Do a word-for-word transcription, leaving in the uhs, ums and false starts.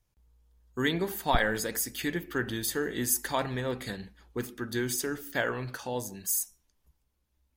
Ring of Fire's executive producer is Scott Millican, with producer Farron Cousins.